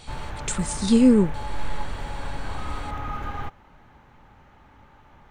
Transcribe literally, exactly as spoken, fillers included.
It was you.